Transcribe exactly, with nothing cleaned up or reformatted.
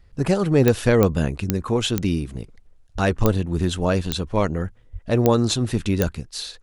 The Count made a faro bank in the course of the evening. I punted with his wife as a partner, and won some fifty ducats.